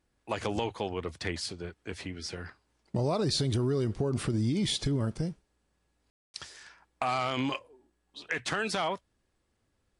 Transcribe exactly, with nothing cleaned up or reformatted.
like a local would have tasted it if he was there. Well, a lot of these things are really important for the yeast too, aren't they? Um, it turns out